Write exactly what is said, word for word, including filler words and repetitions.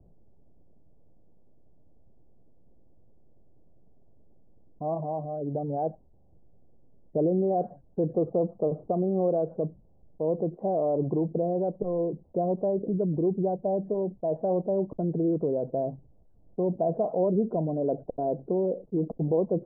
हाँ हाँ हाँ एकदम यार। चलेंगे यार। फिर तो सब कस्टम ही हो रहा है सब। बहुत अच्छा है। और ग्रुप रहेगा तो क्या होता है कि जब ग्रुप जाता है तो पैसा होता है वो कंट्रीब्यूट हो जाता है। तो पैसा और भी कम होने लगता है। तो एक बहुत